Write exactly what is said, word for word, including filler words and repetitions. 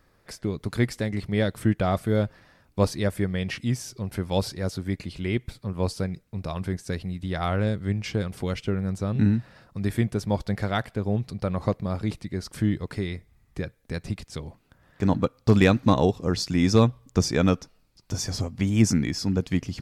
du, du kriegst eigentlich mehr ein Gefühl dafür, was er für ein Mensch ist und für was er so wirklich lebt und was seine, unter Anführungszeichen, Ideale, Wünsche und Vorstellungen sind. Mhm. Und ich finde, das macht den Charakter rund und danach hat man ein richtiges Gefühl, okay, der, der tickt so. Genau, aber da lernt man auch als Leser, dass er nicht, dass er so ein Wesen ist und nicht wirklich